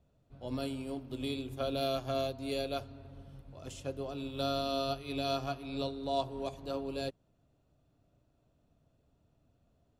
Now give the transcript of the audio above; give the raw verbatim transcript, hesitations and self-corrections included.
ومن يضلل فلا هادي له وأشهد أن لا إله إلا الله وحده لا